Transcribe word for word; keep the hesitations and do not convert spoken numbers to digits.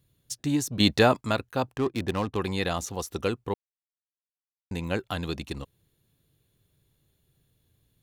എസ്ടിഎസ് beta, mercapto ethanol തുടങ്ങിയ രാസവസ്തുക്കൾ പ്രോട്ടീനുകൾ നിങ്ങൾ അനുവദിക്കുന്നു.